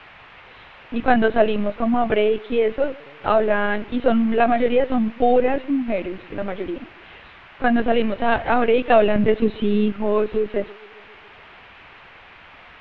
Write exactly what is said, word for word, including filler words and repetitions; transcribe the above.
Y cuando salimos como a break y eso, hablan, y son, la mayoría son puras mujeres, la mayoría. Cuando salimos a, a break hablan de sus hijos, sus